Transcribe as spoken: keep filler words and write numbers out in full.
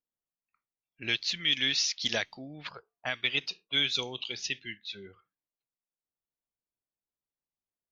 Le tumulus qui la couvre abrite deux autres sépultures.